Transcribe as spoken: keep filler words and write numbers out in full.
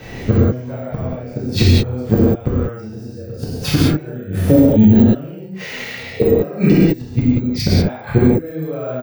This is episode three hundred forty-nine. What we did is a few weeks back, we were